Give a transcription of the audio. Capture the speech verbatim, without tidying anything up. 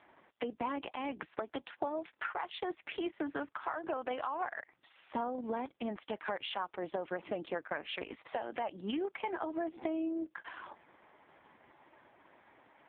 They bag eggs like the twelve precious pieces of cargo they are. So let Instacart shoppers overthink your groceries so that you can overthink